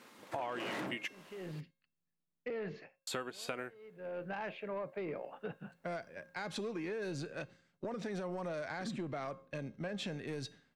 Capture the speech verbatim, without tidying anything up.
R U Future. Is, is Service Center. The national appeal. uh, absolutely is. Uh, one of the things I want to ask you about and mention is